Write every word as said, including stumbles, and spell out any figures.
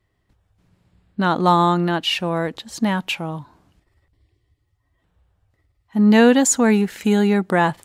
Not long, not short, just natural. And notice where you feel your breath